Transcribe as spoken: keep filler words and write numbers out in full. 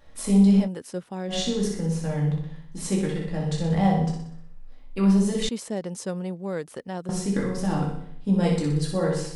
It seemed to him that so far as she was concerned, the secret had come to an end. It was as if she said in so many words that now the secret was out, he might do his worst.